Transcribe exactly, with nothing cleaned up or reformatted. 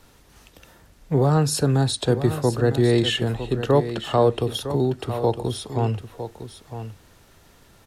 One semester before graduation, he dropped out of school to focus on